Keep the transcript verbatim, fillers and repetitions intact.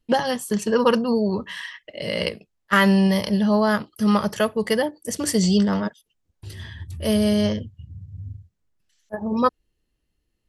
بقى السلسلة برضو آه، عن اللي هو هم أتراك وكده، اسمه سجين لو عارف. آه، هم